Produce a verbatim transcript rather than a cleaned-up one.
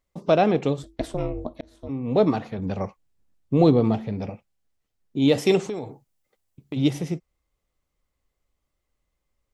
parámetros es un, es un buen margen de error, muy buen margen de error. Y así nos fuimos. Y ese